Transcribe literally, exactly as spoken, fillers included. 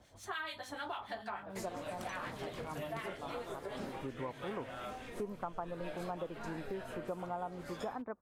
ใช่แต่ฉันต้องบอกเธอก่อนdua ribu dua puluh, tim kampanye lingkungan dari Greenpeace juga mengalami dugaan